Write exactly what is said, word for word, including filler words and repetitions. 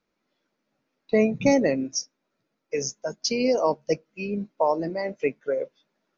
Tynkanen is the chair of the Green parliamentary group.